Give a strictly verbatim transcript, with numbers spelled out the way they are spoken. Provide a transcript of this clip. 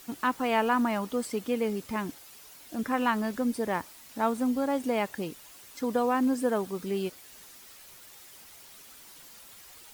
आफाया लामायाव दसे गेलेहैथां। ओंखारलाङो गोमजोरा, रावजोंबो रायज्लायाखै। सौदावआ नोजोराव गोग्लैयो।